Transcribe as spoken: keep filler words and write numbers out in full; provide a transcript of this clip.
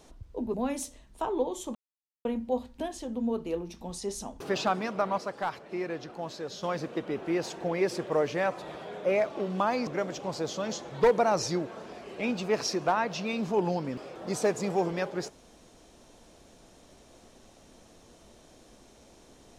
O Guimarães falou sobre a importância do modelo de concessão. O fechamento da nossa carteira de concessões e P P Ps com esse projeto é o mais grande de concessões do Brasil, em diversidade e em volume. Isso é desenvolvimento